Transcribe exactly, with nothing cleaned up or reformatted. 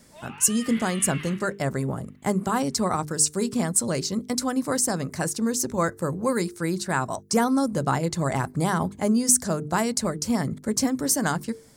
Um, so you can find something for everyone. And Viator offers free cancellation and twenty-four seven customer support for worry-free travel. Download the Viator app now and use code Viator ten for ten percent off your...